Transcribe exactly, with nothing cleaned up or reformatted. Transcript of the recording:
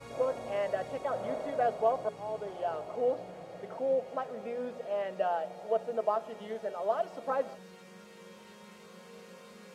And uh, check out YouTube as well for all the uh, cool, the cool flight reviews and uh, what's in the box reviews and a lot of surprises.